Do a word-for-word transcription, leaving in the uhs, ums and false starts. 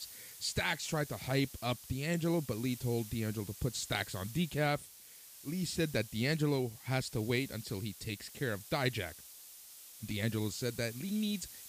Stacks tried to hype up D'Angelo, but Lee told D'Angelo to put Stacks on decaf. Lee said that D'Angelo has to wait until he takes care of Dijak. D'Angelo said that Lee needs